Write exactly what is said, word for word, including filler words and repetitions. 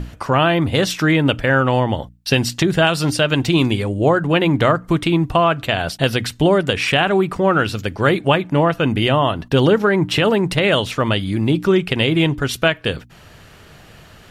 crime, history, and the paranormal. Since two thousand seventeen, the award-winning Dark Poutine podcast has explored the shadowy corners of the Great White North and beyond, delivering chilling tales from a uniquely Canadian perspective.